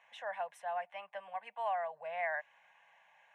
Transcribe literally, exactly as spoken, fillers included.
Sure hope so. I think the more people are aware...